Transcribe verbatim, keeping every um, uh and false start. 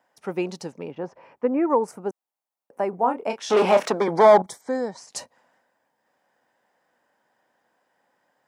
preventative measures, the new rules for business, they won't actually have to be robbed first.